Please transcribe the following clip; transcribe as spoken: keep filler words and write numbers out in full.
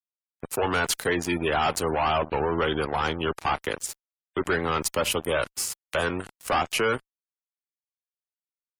The format's crazy, the odds are wild, but we're ready to line your pockets. We bring on special guests Ben Frotcher,